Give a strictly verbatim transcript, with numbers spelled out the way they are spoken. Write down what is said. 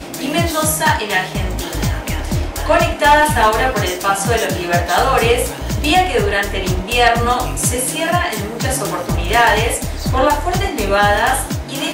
y Mendoza en Argentina, conectadas ahora por el paso de los Libertadores, vía que durante el invierno se cierra en muchas oportunidades por las fuertes nevadas y de